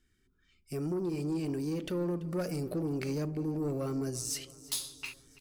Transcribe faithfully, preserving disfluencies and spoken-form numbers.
Emmunyeenye eno yeetooloddwa enkulungo eya bbululu ow'amazzi.